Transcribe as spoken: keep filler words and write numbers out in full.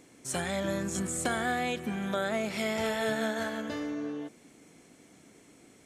Silence inside my head.